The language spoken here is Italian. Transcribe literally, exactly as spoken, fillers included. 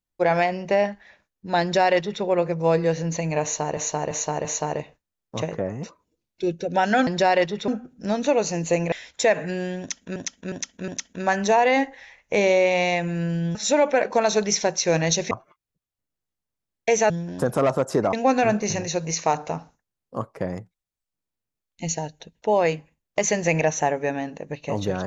Sicuramente mangiare tutto quello che voglio senza ingrassare, sare, sare, sare. Ok. Cioè, tutto, ma non mangiare tutto, non solo senza ingrassare, cioè mm, mm, mm, mm, mangiare ehm, solo per- con la soddisfazione, cioè fin, esatto, mm, Senza la sazietà. fin quando non ti senti Ok. soddisfatta. Ok, Esatto. Poi, e senza ingrassare ovviamente, perché certo. ovviamente.